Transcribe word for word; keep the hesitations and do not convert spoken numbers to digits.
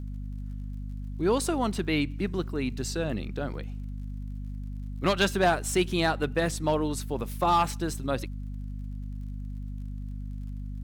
We also want to be biblically discerning, don't we? We're not just about seeking out the best models for the fastest, the most